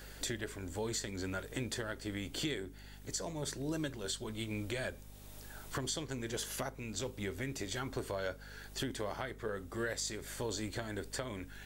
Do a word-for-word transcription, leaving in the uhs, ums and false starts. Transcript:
two different voicings and that interactive E Q, it's almost limitless what you can get. From something that just fattens up your vintage amplifier through to a hyper aggressive fuzzy kind of tone,